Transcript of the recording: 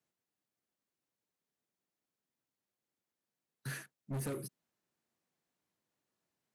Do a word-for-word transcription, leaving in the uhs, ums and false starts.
Mais ça,